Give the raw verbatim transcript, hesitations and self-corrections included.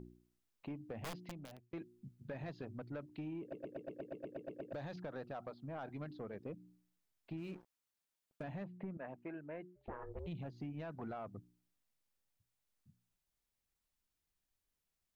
कि बहस थी, महफिल बहस है मतलब कि बहस कर रहे थे आपस में, आर्ग्यूमेंट्स हो रहे थे कि बहस थी महफिल में चांदनी हंसियां गुलाब,